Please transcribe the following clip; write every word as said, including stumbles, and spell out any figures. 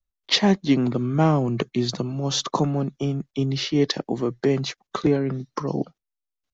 Charging the mound is the most common initiator of a bench clearing brawl.